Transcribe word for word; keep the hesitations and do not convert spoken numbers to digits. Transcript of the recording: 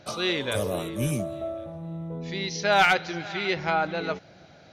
أصيلة في ساعة فيها للف